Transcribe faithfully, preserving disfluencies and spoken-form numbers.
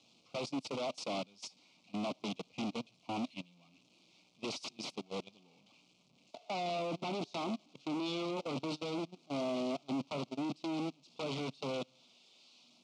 presence of outsiders, and not be dependent on anyone. This is the word of the Lord. Uh, my name's Tom. If you're new or visiting, uh, I'm part of the lead team. It's a pleasure to